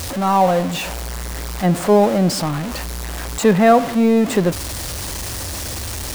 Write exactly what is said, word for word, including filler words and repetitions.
knowledge, and full insight to help you to the